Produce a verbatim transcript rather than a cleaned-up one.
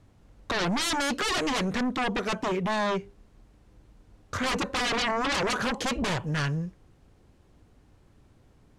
ก่อนหน้านี้ก็เห็นทำตัวปกติดีใครจะไปรู้หรอว่าเขาคิดแบบนั้น